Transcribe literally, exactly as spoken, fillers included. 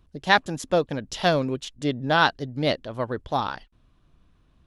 The captain spoke in a tone which did not admit of a reply.